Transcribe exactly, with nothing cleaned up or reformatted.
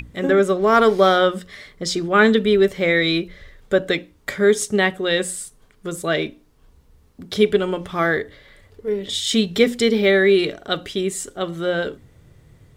And there was a lot of love, and she wanted to be with Harry, but the cursed necklace was, like, keeping them apart. Rude. She gifted Harry a piece of the